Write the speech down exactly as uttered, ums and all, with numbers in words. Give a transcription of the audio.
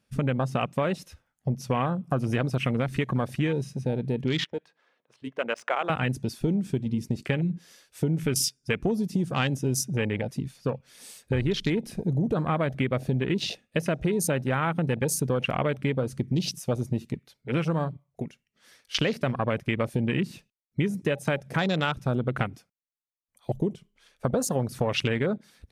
von der Masse abweicht. Und zwar, also Sie haben es ja schon gesagt, vier Komma vier ist, ist ja der Durchschnitt. Das liegt an der Skala eins bis fünf, für die, die es nicht kennen. fünf ist sehr positiv, eins ist sehr negativ. So, hier steht, gut am Arbeitgeber finde ich, S A P ist seit Jahren der beste deutsche Arbeitgeber. Es gibt nichts, was es nicht gibt. Das ist ja schon mal gut. Schlecht am Arbeitgeber finde ich, mir sind derzeit keine Nachteile bekannt. Auch gut. Verbesserungsvorschläge.